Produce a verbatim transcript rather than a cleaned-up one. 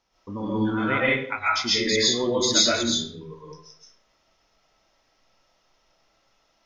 nominare arcivescovo di Sassuolo.